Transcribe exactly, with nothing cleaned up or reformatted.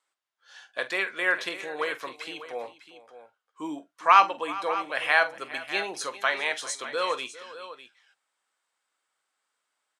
That they they are taking away from people who probably don't even have the beginnings of financial stability.